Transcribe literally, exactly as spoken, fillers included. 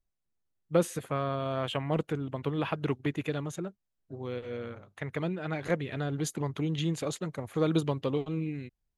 بس فشمرت البنطلون لحد ركبتي كده مثلا. وكان كمان انا غبي، انا لبست بنطلون جينز اصلا، كان المفروض البس بنطلون